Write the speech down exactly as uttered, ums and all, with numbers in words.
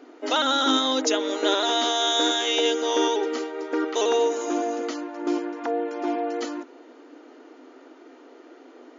Bao chamuna yengo oh